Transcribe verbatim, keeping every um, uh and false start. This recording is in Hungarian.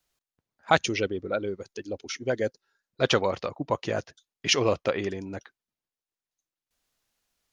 Hátsó zsebéből elővett egy lapos üveget, lecsavarta a kupakját, és odaadta Aileennek.